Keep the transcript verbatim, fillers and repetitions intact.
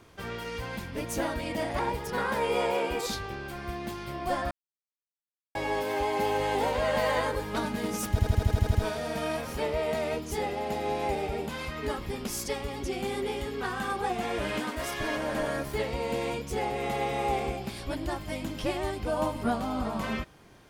They tell me to act my age. Well, I am on this perfect day. Nothing's standing in my way. On this perfect day, when nothing can go wrong.